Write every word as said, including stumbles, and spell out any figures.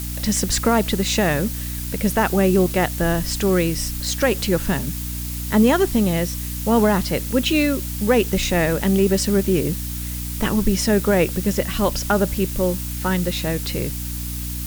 to subscribe to the show, because that way you'll get the stories straight to your phone. And the other thing is, while we're at it, would you rate the show and leave us a review? That would be so great because it helps other people find the show too.